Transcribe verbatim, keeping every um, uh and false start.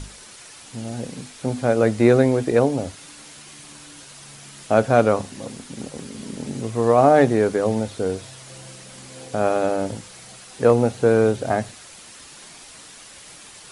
Right? Sometimes like dealing with illness. I've had a, a variety of illnesses, uh, illnesses, accidents.